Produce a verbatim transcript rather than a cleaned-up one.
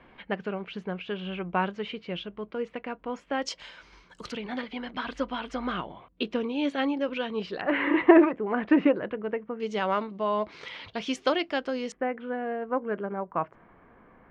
na którą przyznam szczerze, że bardzo się cieszę, bo to jest taka postać, o której nadal wiemy bardzo, bardzo mało. I to nie jest ani dobrze, ani źle. Wytłumaczę się, dlaczego tak powiedziałam, bo dla historyka to jest tak, że w ogóle dla naukowca